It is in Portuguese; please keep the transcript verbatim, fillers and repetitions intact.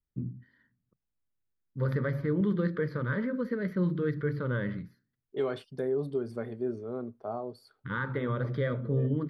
Você vai ser um dos dois personagens ou você vai ser os dois personagens? Eu acho que daí os dois vai revezando e tal. Ah, tem horas que é com um,